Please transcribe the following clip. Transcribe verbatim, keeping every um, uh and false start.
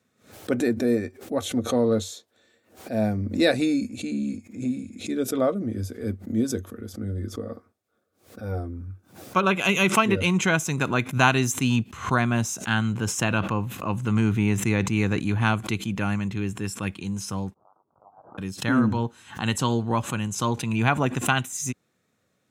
but the, the whatchamacallit, um, yeah, he he he he does a lot of music uh, music for this movie as well. Um, but like I, I find yeah. it interesting that like that is the premise and the setup of, of the movie is the idea that you have Dickie Diamond, who is this like insult that is terrible, mm. and it's all rough and insulting, and you have like the fantasy